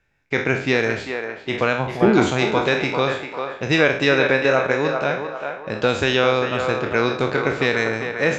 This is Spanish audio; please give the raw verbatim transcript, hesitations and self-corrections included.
¿Qué prefieres? Y ponemos como casos hipotéticos. Es divertido, depende de la pregunta. Entonces yo, no sé, te pregunto, ¿qué prefieres?